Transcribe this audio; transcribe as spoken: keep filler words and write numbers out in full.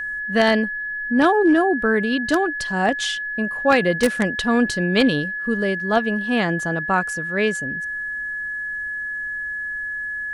Then, "No, no, Bertie, don't touch," in quite a different tone to Minnie, who laid loving hands on a box of raisins.